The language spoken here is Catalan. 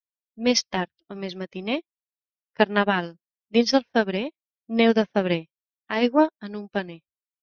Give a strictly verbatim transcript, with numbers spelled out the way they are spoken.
Més tard o més matiner, Carnaval, dins del febrer, neu de febrer, aigua en un paner.